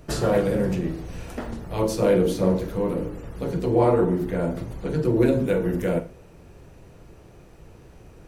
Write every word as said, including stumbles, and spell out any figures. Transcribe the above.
Side energy outside of South Dakota. Look at the water we've got. Look at the wind that we've got.